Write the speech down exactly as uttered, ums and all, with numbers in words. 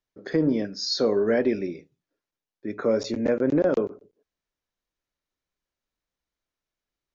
opinions so readily, because you never know.